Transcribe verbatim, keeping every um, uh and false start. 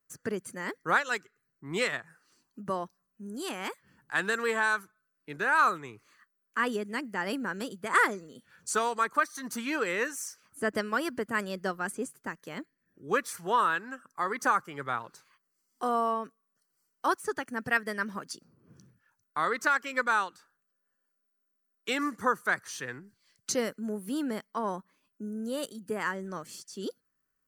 sprytne. Right? Like nie. Bo nie. And then we have idealni. A jednak dalej mamy idealni. So my question to you is, zatem moje pytanie do was jest takie. Which one are we talking about? O, o co tak naprawdę nam chodzi? Are we talking about imperfection? Czy mówimy o nieidealności?